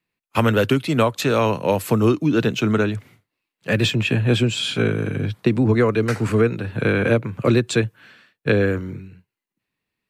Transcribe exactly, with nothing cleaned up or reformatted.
Har man været dygtig nok til at, at få noget ud af den sølvmedalje? Ja, det synes jeg. Jeg synes, øh, D B U har gjort det, man kunne forvente øh, af dem, og lidt til. Øh,